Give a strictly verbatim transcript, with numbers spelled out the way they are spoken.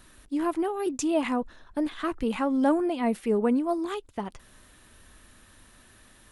You have no idea how unhappy, how lonely I feel when you are like that.